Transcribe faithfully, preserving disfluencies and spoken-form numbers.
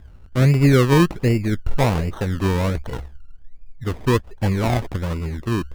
And we await a reply from your article, the fifth and last of our new group.